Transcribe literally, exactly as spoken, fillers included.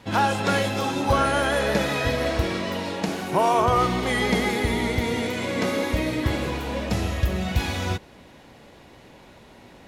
has made the way for me.